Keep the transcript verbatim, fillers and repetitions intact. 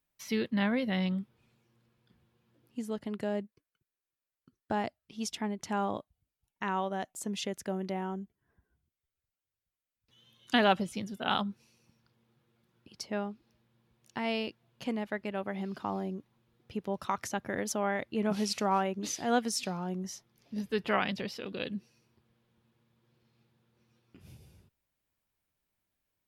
suit and everything. He's looking good. But he's trying to tell Al that some shit's going down. I love his scenes with Al. Me too. I can never get over him calling people cocksuckers, or, you know, his drawings. I love his drawings. The drawings are so good.